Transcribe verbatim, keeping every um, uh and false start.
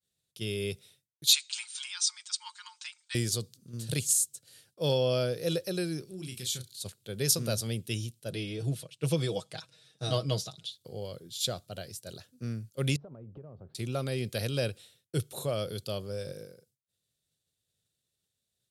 eh, kycklingfilé som inte smakar någonting. Det är så mm. trist. Och, eller, eller olika köttsorter. Det är sånt mm. där som vi inte hittar i Hofors. Då får vi åka ja. nå- någonstans och köpa där istället. Mm. Och det är samma i grönsakshyllan är ju inte heller uppsjö utav... Eh,